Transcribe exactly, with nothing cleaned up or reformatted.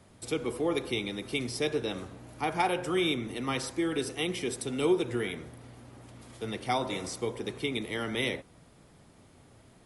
stood before the king, and the king said to them, I've had a dream, and my spirit is anxious to know the dream. Then the Chaldeans spoke to the king in Aramaic.